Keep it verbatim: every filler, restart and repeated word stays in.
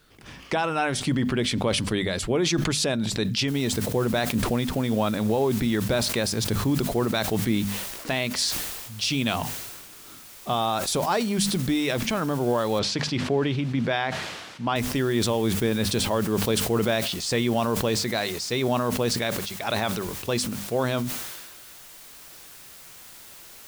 Got a Niners Q B prediction question for you guys. What is your percentage that Jimmy is the quarterback in twenty twenty-one, and what would be your best guess as to who the quarterback will be? Thanks, Gino. Uh, so I used to be, I'm trying to remember where I was, sixty forty, he'd be back. My theory has always been it's just hard to replace quarterbacks. You say you want to replace a guy, you say you want to replace a guy, but you got to have the replacement for him.